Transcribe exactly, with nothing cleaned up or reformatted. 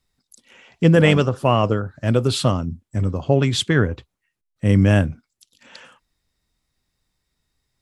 In the name of the Father, and of the Son, and of the Holy Spirit. Amen.